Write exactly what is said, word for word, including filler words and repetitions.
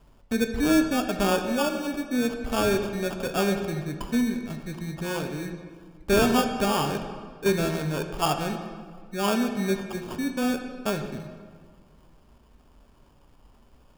It appears that about one hundred years prior to Mister Ellison's recruitment of his majority, there had died, in a remote province, one Mister Hubert Ellison.